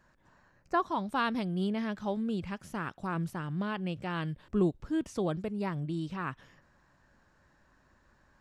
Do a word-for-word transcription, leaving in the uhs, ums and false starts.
เจ้าของฟาร์มแห่งนี้นะคะเขามีทักษะความสามารถในการปลูกพืชสวนเป็นอย่างดีค่ะ